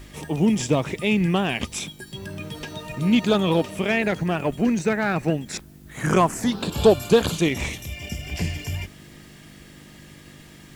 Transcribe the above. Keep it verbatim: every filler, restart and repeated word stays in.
Woensdag één maart. Niet langer op vrijdag, maar op woensdagavond. Grafiek top dertig.